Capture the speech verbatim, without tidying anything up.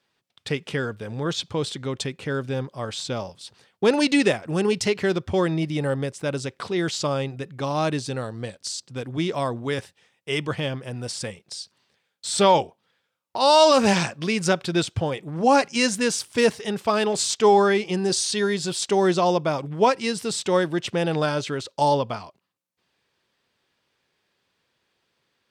take care of them. We're supposed to go take care of them ourselves. When we do that, when we take care of the poor and needy in our midst, that is a clear sign that God is in our midst, that we are with Abraham and the saints. So, all of that leads up to this point. What is this fifth and final story in this series of stories all about? What is the story of Rich Man and Lazarus all about?